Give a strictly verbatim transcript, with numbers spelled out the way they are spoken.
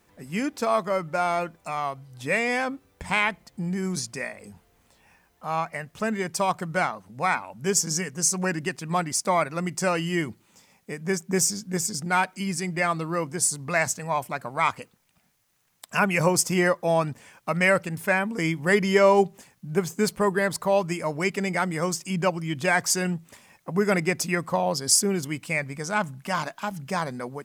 You talk about uh, jam-packed news day uh, and plenty to talk about. Wow, this is it. This is the way to get your Monday started. Let me tell you, it, this this is this is not easing down the road. This is blasting off like a rocket. I'm your host here on American Family Radio. This, this program's called The Awakening. I'm your host, E W. Jackson. We're going to get to your calls as soon as we can because I've got to, I've got to know what